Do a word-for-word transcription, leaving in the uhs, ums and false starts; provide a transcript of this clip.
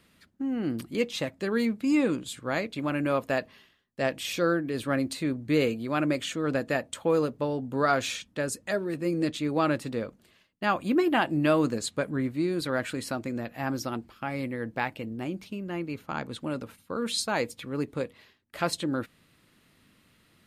Hmm, you check the reviews, right? You want to know if that, that shirt is running too big. You want to make sure that that toilet bowl brush does everything that you want it to do. Now, you may not know this, but reviews are actually something that Amazon pioneered back in nineteen ninety-five. It was one of the first sites to really put customer